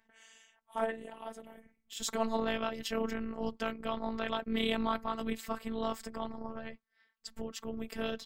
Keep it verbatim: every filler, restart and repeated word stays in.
I, I don't know, just go on holiday without your children, or don't go on holiday like me and my partner. We'd fucking love to go on holiday to Portugal, and we could.